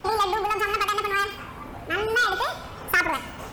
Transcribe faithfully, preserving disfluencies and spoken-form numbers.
லட்டு குலாப் ஜாமுன் பட்டாணி பண்ணுவேன், நல்லா எடுத்து சாப்பிடுவேன்.